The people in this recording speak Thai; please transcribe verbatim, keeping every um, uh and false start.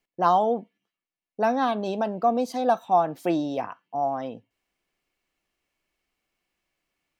แล้ว แล้วงานนี้มันก็ไม่ใช่ละครฟรีอะออย